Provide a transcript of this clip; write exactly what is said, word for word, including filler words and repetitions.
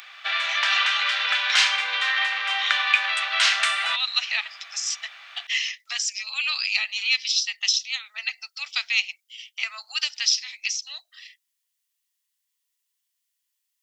والله يعني بس بس بيقولوا يعني هي في الش- التشريح، بما انك دكتور ففاهم، هي موجودة في تشريح جسمه.